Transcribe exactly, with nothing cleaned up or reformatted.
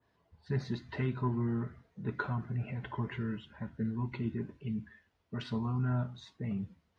Since its takeover, the company headquarters have been located in Barcelona, Spain.